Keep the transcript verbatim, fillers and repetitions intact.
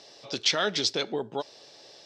The charges that were brought